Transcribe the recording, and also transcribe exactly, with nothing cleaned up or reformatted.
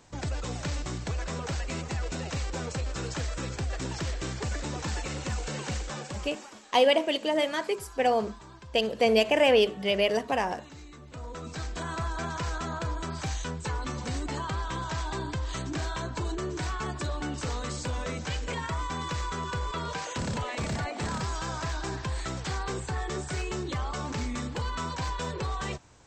Okay. Hay varias películas de Matrix, pero ten, tendría que rever, reverlas para...